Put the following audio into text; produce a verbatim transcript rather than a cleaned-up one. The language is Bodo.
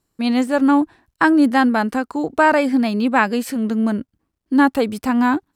मेनेजारनाव आंनि दान बान्थाखौ बारायहोनायनि बागै सोंदोंमोन, नाथाय बिथाङा